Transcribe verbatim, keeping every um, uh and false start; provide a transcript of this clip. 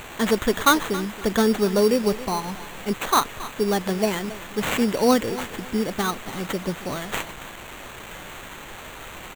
As a precaution, the guns were loaded with ball, and Chop, who led the van, received orders to beat about the edge of the forest.